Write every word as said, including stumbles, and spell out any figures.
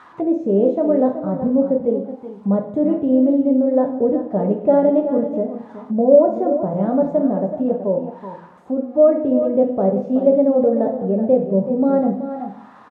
അതിനുശേഷമുള്ള അഭിമുഖത്തിൽ മറ്റൊരു ടീമിൽ നിന്നുള്ള ഒരു കളിക്കാരനെ കുറിച്ച് മോശം പരാമർശം നടത്തിയപ്പോൾ ഫുട്ബോൾ ടീമിന്റെ പരിശീലകനോടുള്ള എൻ്റെ ബഹുമാനം